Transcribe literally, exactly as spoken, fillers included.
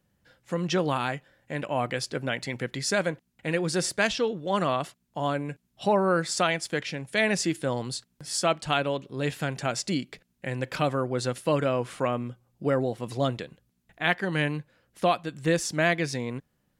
from July and August of nineteen fifty-seven, and it was a special one-off on horror, science fiction, fantasy films, subtitled Les Fantastiques, and the cover was a photo from Werewolf of London. Ackerman thought that this magazine